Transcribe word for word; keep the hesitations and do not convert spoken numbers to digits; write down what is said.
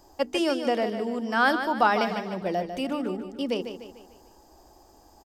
ಪ್ರತಿಯೊಂದರಲ್ಲೂ ನಾಲ್ಕು ಬಾಳೆಹಣ್ಣುಗಳ ತಿರುಳು ಇವೆ.